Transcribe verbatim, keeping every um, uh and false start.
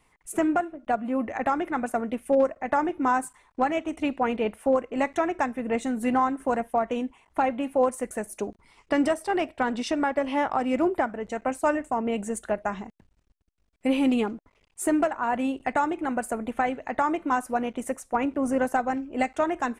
Symbol W, atomic number seventy-four, atomic mass one eighty-three point eight four, electronic configuration xenon four f fourteen five d four six s two। टंजस्टन एक transition metal है और ये room temperature पर solid form में exist करता है। रेहेनियम, symbol R E, atomic number seventy-five, atomic mass one eighty-six point two zero seven, electronic